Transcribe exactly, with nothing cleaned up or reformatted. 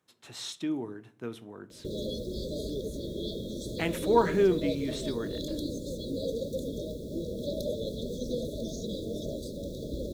to steward those words? And for whom do you steward it?